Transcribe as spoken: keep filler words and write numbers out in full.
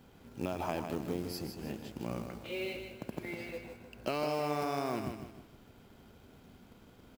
Not hyper basic pitch mode. Um